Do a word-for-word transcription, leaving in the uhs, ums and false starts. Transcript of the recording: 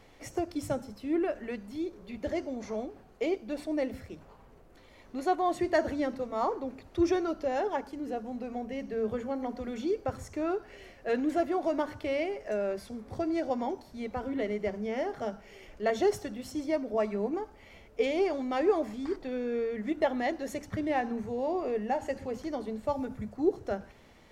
Texte qui s'intitule « Le dit du Drégonjon et de son elferie ». Nous avons ensuite Adrien Thomas, donc tout jeune auteur, à qui nous avons demandé de rejoindre l'anthologie parce que euh, nous avions remarqué euh, son premier roman qui est paru l'année dernière, La geste du sixième royaume, et on a eu envie de lui permettre de s'exprimer à nouveau, euh, là cette fois-ci dans une forme plus courte.